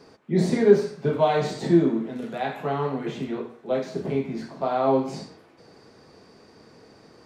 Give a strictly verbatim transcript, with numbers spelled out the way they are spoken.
You see this device too in the background where she likes to paint these clouds.